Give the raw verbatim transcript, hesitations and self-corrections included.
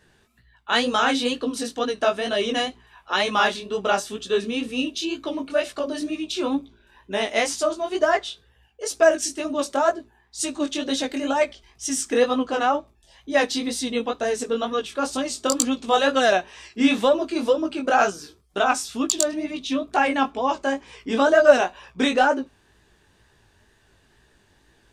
A imagem aí, como vocês podem estar vendo aí, né? A imagem do Brasfoot dois mil e vinte e como que vai ficar o dois mil e vinte e um, né? Essas são as novidades. Espero que vocês tenham gostado. Se curtiu, deixa aquele like, se inscreva no canal e ative o sininho para estar recebendo novas notificações. Tamo junto, valeu galera. E vamos que vamos que Bras, Brasfoot dois mil e vinte e um tá aí na porta. E valeu galera, obrigado.